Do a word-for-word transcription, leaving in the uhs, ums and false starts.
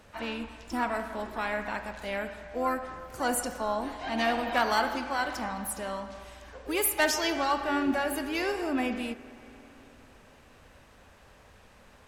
To have our full choir back up there, or close to full. I know we've got a lot of people out of town still. We especially welcome those of you who may be